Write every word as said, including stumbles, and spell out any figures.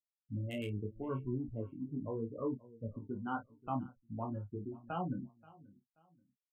Nay, the poor brute has eaten all his oats, but he could not stomach one of Gibbie's salmon.